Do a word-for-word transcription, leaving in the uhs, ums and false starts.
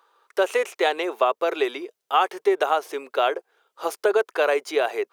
तसेच त्याने वापरलेली आठ ते दहा सिम कार्ड हस्तगत करायची आहेत.